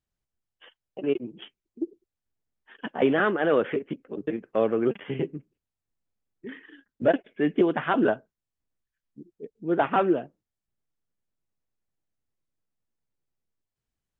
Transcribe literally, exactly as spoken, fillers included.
يعني اي نعم انا وافقتك، قلت لك اه الراجل خان. بس انت متحامله، متحامله.